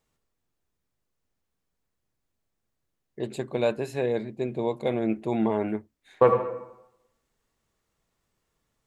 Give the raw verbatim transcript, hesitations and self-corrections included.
El chocolate se derrite en tu boca, no en tu mano. Por-